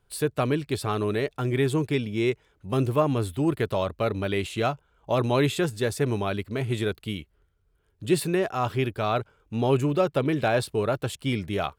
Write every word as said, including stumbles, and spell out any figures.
سے تامل کسانوں نے انگریزوں کے لیے بندھوا مزدور کے طور پر ملائیشیا اور ماریشس جیسے ممالک میں ہجرت کی، جس نے آخر کار موجودہ تامل ڈایاسپورا تشکیل دیا۔